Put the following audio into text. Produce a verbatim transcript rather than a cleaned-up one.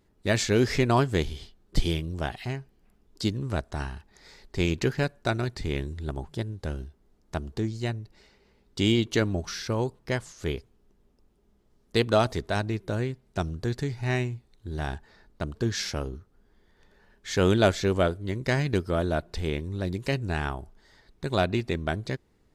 Giả sử khi nói về thiện và ác, chính và tà, thì trước hết ta nói thiện là một danh từ, tầm tư danh, chỉ cho một số các việc. Tiếp đó thì ta đi tới tầm tư thứ hai là tầm tư sự. Sự là sự vật, những cái được gọi là thiện là những cái nào, tức là đi tìm bản chất